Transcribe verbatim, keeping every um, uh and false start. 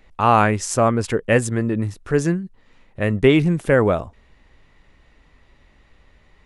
I saw Mister Esmond in his prison, and bade him farewell.